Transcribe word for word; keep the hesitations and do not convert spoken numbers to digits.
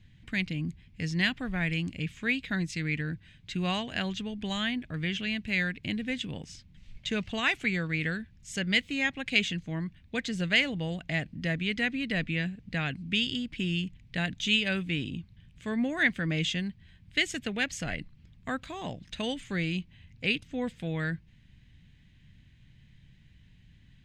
Printing is now providing a free currency reader to all eligible blind or visually impaired individuals. To apply for your reader, submit the application form, which is available at w w w dot b e p dot gov. For more information, visit the website or call toll-free eight four four